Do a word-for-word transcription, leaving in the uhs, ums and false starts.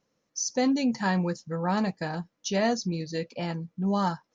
Spending time with Veronica, jazz music and Noi!